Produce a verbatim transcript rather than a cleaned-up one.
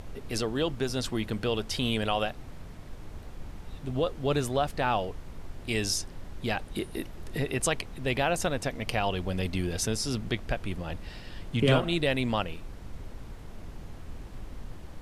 is a real business where you can build a team and all that. What what is left out is, yeah, it, it, it's like they got us on a technicality when they do this. And this is a big pet peeve of mine. You yeah. don't need any money.